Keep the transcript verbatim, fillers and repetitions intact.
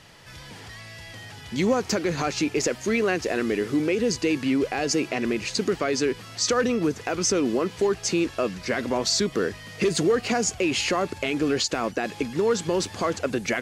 Yuha Takahashi is a freelance animator who made his debut as an animator supervisor starting with episode one fourteen of Dragon Ball Super. His work has a sharp, angular style that ignores most parts of the Dragon